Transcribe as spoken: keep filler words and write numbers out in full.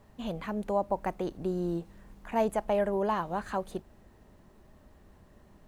เห็นทำตัวปกติดีใครจะไปรู้ล่ะว่าเขาคิด